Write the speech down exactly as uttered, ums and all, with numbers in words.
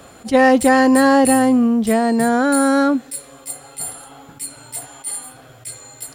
जय जनरञ्जना